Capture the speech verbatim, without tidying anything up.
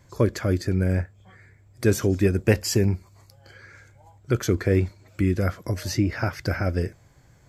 quite tight in there. It does hold the other bits in. Looks okay, but you'd have, obviously have to have it